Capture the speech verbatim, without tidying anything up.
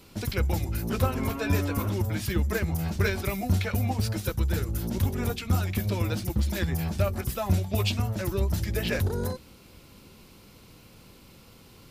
Tekle bomo, brutalnimo telete, pa kupli si opremo, brez ramuke v mozgu se podelil. Smo kupili računalnik in tole smo posneli, da predstavimo močno evropski dežel.